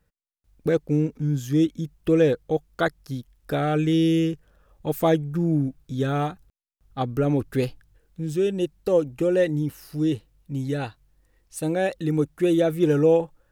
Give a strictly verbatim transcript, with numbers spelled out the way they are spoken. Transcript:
Gbɛ́kun nzue itɔ́lɛ́ ɔ́ kaki kálé ɔ́ fá jû yá abla mɔ́cwɛ́. Nzue netɔ jɔ́lɛ nifue niya. Sangɛ le mɔ́cwɛ́ yávílɛ lɔ́